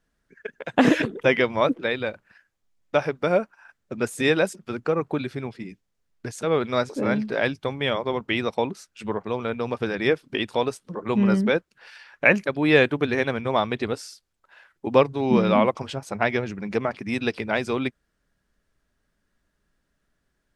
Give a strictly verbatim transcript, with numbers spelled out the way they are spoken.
تجمعات العيله بحبها، بس هي للاسف بتتكرر كل فين وفين، بسبب انه اساسا عيلة أمم. عيلة امي يعتبر بعيده خالص، مش بروح لهم لان هم في الارياف بعيد خالص، بروح لهم أمم. مناسبات. عيلة ابويا يا دوب اللي هنا منهم عمتي بس، وبرضه أمم. العلاقه مش احسن حاجه، مش بنتجمع كتير، لكن عايز اقول لك